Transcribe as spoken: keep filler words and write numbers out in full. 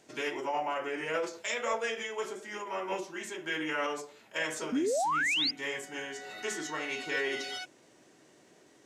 to date with all my videos, and I'll leave you with a few of my most recent videos and some of these sweet, sweet dance moves. This is Rainy Cage.